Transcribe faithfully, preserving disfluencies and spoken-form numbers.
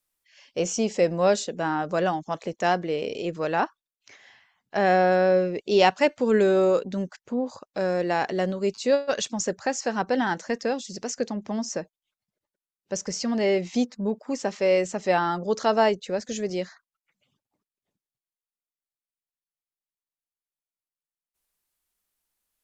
Et s'il fait moche, ben voilà, on rentre les tables et, et voilà. Euh, et après pour le donc pour euh, la, la nourriture, je pensais presque faire appel à un traiteur. Je sais pas ce que t'en penses. Parce que si on est vite beaucoup, ça fait ça fait un gros travail, tu vois ce que je veux dire?